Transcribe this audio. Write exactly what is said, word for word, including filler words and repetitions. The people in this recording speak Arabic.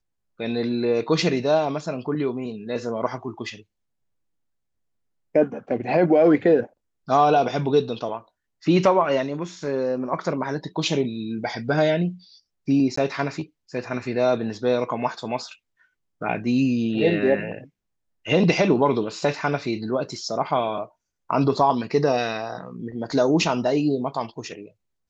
كان الكشري ده مثلا كل يومين لازم اروح اكل كشري. بجد انت بتحبه قوي كده؟ اه لا بحبه جدا طبعا. في طبعا يعني بص، آه، من اكتر محلات الكشري اللي بحبها يعني في سيد حنفي. سيد حنفي ده بالنسبه لي رقم واحد في مصر. بعديه هند يا ابني. آه، هند حلو برضه، بس سيد حنفي دلوقتي الصراحه عنده طعم كده ما تلاقوش عند اي مطعم كشري يعني.